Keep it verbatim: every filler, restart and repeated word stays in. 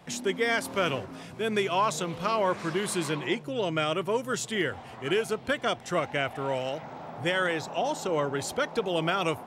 the gas pedal. Then the awesome power produces an equal amount of oversteer. It is a pickup truck after all. There is also a respectable amount of